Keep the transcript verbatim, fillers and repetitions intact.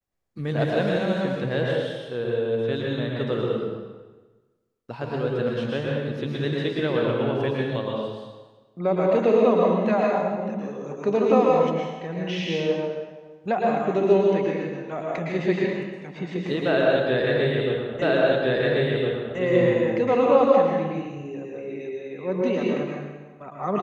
من الافلام اللي انا ما فهمتهاش آه، فيلم كده رضا. لحد دلوقتي انا مش فاهم الفيلم ده ليه فكره ولا هو فيلم وخلاص. لا لا، كده رضا ممتع. كده رضا مش كانش. لا، كده رضا ممتع جدا. لا، كان في فكرة كان في فكرة. ايه بقى الفكره، ايه هي بقى بقى الفكره ايه هي بقى إيه، كده رضا كان بي- بيودي يعني كان عامل